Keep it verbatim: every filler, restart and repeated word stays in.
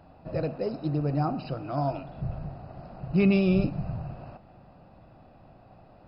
கருத்தை இதுவரை நாம் சொன்னோம். இனி